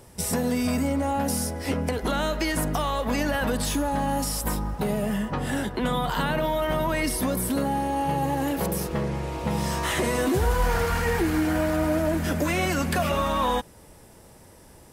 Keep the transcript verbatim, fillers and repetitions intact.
leading us, and love is all we'll ever trust. Yeah, no, I don't wanna waste what's left. And on and on we'll go.